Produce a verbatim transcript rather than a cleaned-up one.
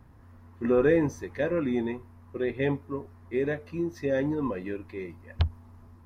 Florence Caroline, por ejemplo, era quince años mayor que ella.